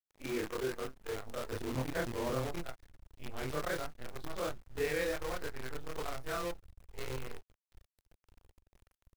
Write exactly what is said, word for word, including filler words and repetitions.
y el propio director de la Junta de Seguro Militar, luego de la Junta, y no hay sorpresa, en las próximas horas debe de aprobar el primer presupuesto balanceado eh,